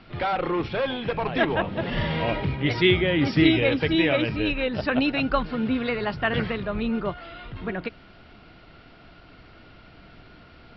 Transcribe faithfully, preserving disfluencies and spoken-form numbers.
Carrusel Deportivo. Oh, y sigue, y, y sigue, sigue, efectivamente. Y sigue, y sigue el sonido inconfundible de las tardes del domingo. Bueno, que...